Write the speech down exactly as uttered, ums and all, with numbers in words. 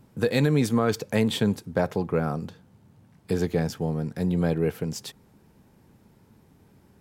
The enemy's most ancient battleground is against women, and you made reference to